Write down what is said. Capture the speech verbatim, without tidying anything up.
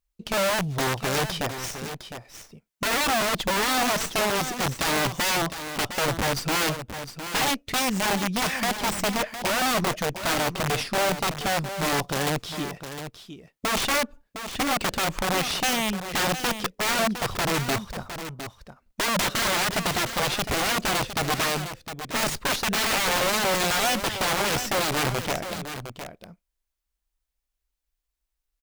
که ما واقعا کی هستیم. ما هستیم از ادعاها و پرپازها. ولی توی زندگی هر کسی به آن وجود داره که نشون بده که واقعا کیه. ما شب توی کتاب فروشی در یک آن به خود باختم. من به قرارت کتاب فروشی پیدا گرفته بودم و از پشت در آنها به خیابان استیل عبور میکردم.